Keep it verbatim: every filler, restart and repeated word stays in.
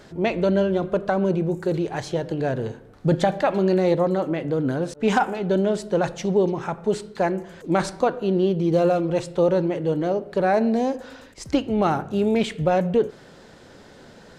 McDonald yang pertama dibuka di Asia Tenggara. Bercakap mengenai Ronald McDonald, pihak McDonald's telah cuba menghapuskan maskot ini di dalam restoran McDonald kerana stigma imej badut